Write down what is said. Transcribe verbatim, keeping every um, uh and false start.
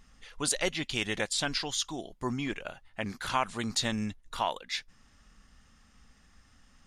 was educated at Central School, Bermuda and Codrington College.